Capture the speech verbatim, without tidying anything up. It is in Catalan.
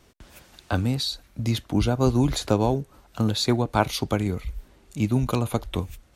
A més, disposava d'ulls de bou en la seua part superior, i d'un calefactor.